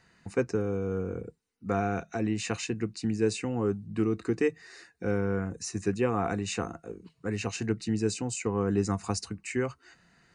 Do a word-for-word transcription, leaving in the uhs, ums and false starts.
en fait, euh, bah, aller chercher de l'optimisation euh, de l'autre côté, euh, c'est-à-dire aller, cher- aller chercher de l'optimisation sur euh, les infrastructures,